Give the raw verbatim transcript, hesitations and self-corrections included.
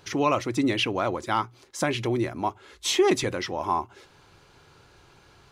说了说今年是我爱我家三十周年嘛，确切的说哈。